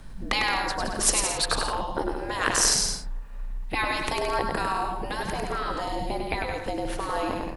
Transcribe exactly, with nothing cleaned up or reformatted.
There was what the sailors call a mess. Everything let go, nothing held it, and everything fine.